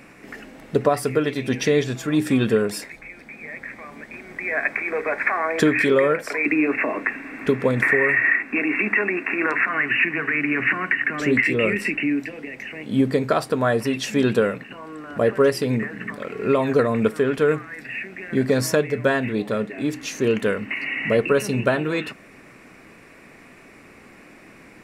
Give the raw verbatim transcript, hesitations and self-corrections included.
the possibility to change the three filters. two kilohertz, two point four, it is Italy Kilo five Sugar Radio Fox calling three kilohertz. You can customize each filter by pressing longer on the filter. You can set the bandwidth of each filter by pressing bandwidth